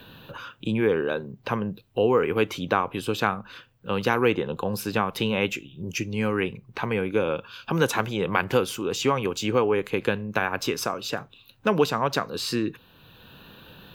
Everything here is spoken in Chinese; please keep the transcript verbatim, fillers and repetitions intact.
音乐人，他们偶尔也会提到，比如说像呃一家瑞典的公司叫 Teenage Engineering， 他们有一个他们的产品也蛮特殊的，希望有机会我也可以跟大家介绍一下。那我想要讲的是